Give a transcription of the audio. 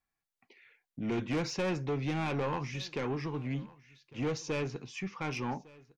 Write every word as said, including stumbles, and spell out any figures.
Le diocèse devient alors jusqu'à aujourd'hui diocèse suffragant